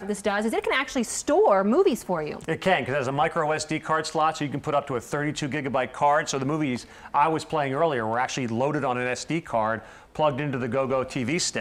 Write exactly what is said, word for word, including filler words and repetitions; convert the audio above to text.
This does is it can actually store movies for you. It can, because it has a micro S D card slot, so you can put up to a thirty-two gigabyte card. So the movies I was playing earlier were actually loaded on an S D card, plugged into the GoGo T V stick.